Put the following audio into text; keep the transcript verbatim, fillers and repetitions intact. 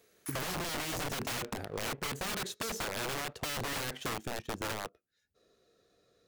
There's no reason to doubt that, right? But it's not explicit. I'm not told who actually finishes it up.